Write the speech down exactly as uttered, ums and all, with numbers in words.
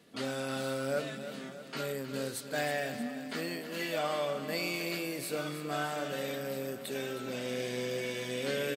Yeah, they understand. We all need somebody to live.